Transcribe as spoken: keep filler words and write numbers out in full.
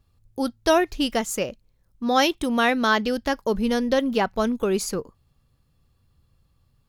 উত্তৰ ঠিক আছে, মই তোমাৰ মা দেউতাক অভিনন্দন জ্ঞাপন কৰিছো।